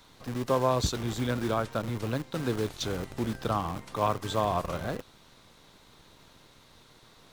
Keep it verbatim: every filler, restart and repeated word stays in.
ਦੂਤਾਵਾਸ New Zealand ਦੀ ਰਾਜਧਾਨੀ Wellington ਦੇ ਵਿੱਚ ਪੂਰੀ ਤਰ੍ਹਾਂ ਕਾਰਗੁਜ਼ਾਰ ਹੈ।